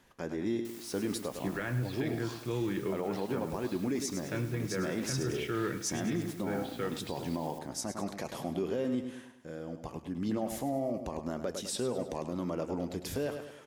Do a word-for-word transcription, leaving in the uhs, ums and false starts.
Adélé, salut Mustafa. Bonjour. Alors aujourd'hui on va parler de Moulay Ismaïl. Ismaïl c'est, c'est un mythe dans, dans l'histoire du Maroc. Hein. cinquante-quatre ans de règne, euh, on parle de mille enfants, on parle d'un bâtisseur, on parle d'un homme à la volonté de faire.